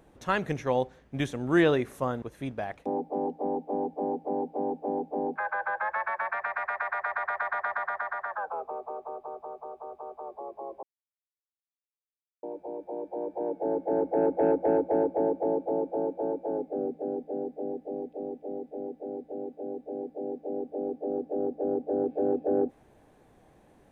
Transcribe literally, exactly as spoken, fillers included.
time control and do some really fun with feedback.